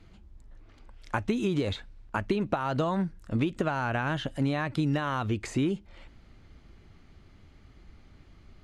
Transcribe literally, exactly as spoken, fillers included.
A ty ideš a tým pádom vytváraš nejaký návyk si,